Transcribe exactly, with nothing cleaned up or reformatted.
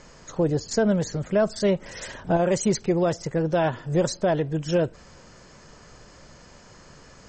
Сходит с ценами, с инфляцией. Российские власти, когда верстали бюджет